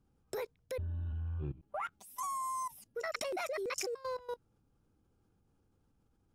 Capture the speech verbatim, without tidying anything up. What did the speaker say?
But, but... Whoopsies!